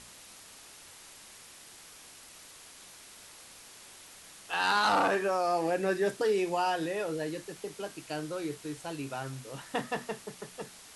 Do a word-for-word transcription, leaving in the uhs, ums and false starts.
Ah, no, bueno, yo estoy igual, ¿eh? O sea, yo te estoy platicando y estoy salivando.